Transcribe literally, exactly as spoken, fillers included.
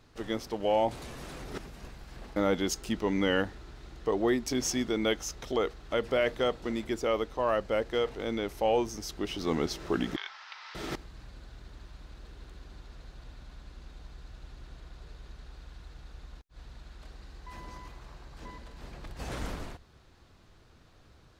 against the wall, and I just keep him there. But wait to see the next clip. I back up when he gets out of the car. I back up and it falls and squishes him. It's pretty good.